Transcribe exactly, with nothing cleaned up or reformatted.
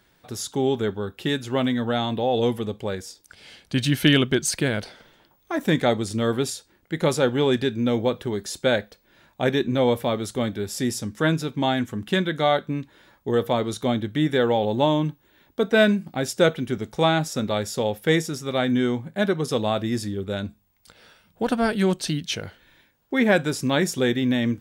At the school, there were kids running around all over the place. Did you feel a bit scared? I think I was nervous, because I really didn't know what to expect. I didn't know if I was going to see some friends of mine from kindergarten, or if I was going to be there all alone. But then I stepped into the class and I saw faces that I knew, and it was a lot easier then. What about your teacher? We had this nice lady named